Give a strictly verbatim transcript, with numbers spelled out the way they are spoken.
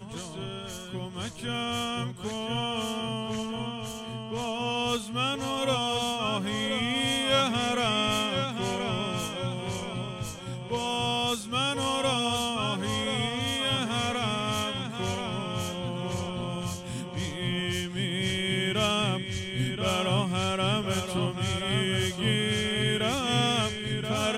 کمکم کن باز منو راهی حرم کن، باز منو راهی حرم کن. میمیرم برا حرم تو میگیرم پر